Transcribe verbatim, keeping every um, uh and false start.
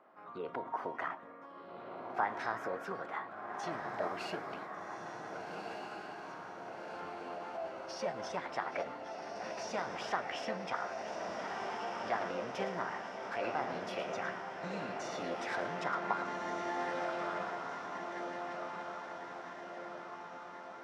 也不枯干，凡他所做的，尽都顺利。向下扎根，向上生长，让林真儿陪伴您全家一起成长吧。